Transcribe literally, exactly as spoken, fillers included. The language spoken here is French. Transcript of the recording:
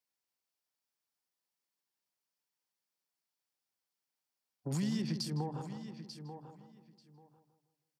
Oui, effectivement.